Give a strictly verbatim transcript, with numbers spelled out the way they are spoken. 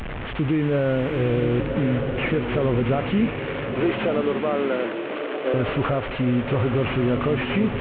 studyjne ćwierćcalowe jacki, wyjścia na normalne słuchawki trochę gorszej jakości.